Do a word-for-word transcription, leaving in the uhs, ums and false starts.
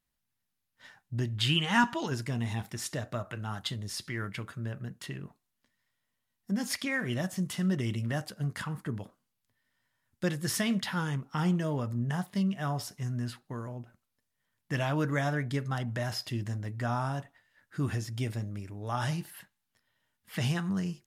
But Gene Apple is going to have to step up a notch in his spiritual commitment too. And that's scary. That's intimidating. That's uncomfortable. But at the same time, I know of nothing else in this world that I would rather give my best to than the God who has given me life, family,